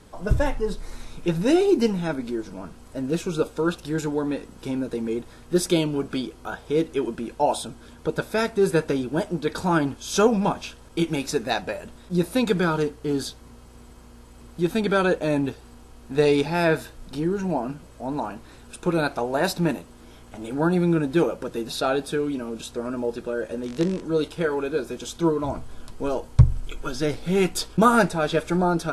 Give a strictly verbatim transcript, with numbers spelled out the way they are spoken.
The fact is, if they didn't have a Gears one, and this was the first Gears of War game that they made, this game would be a hit, it would be awesome. But the fact is that they went in decline so much, it makes it that bad. You think about it is, you think about it and they have Gears one online, it was put in at the last minute, and they weren't even going to do it, but they decided to, you know, just throw in a multiplayer, and they didn't really care what it is, they just threw it on. Well, it was a hit. Montage after montage